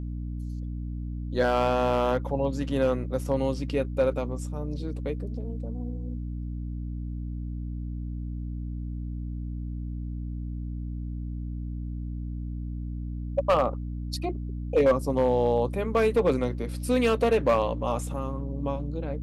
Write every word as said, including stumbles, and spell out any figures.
いやー、この時期なんだ、その時期やったら多分さんじゅうとかいくんじゃないかな。まあ、チケットはその、転売とかじゃなくて、普通に当たれば、まあさんまんぐらい